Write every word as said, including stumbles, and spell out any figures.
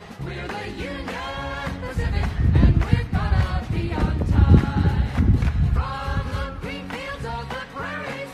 We're the Union Pacific, and we're gonna be on time. From the green fields of the prairies